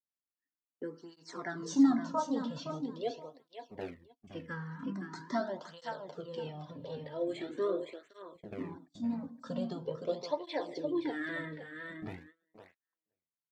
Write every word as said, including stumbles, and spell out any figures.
여기 저랑 친한 프로님 계시거든요. 네. 제가 한번 부탁을 드려 볼게요. 한번 나오셔서 어, 친한 그래도 몇 번 쳐보셨으니까